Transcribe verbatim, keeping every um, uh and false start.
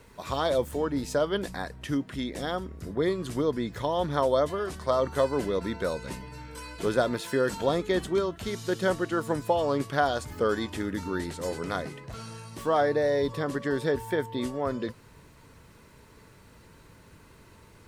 A high of forty-seven at two p m Winds will be calm, however, cloud cover will be building. Those atmospheric blankets will keep the temperature from falling past thirty-two degrees overnight. Friday, temperatures hit fifty-one degrees.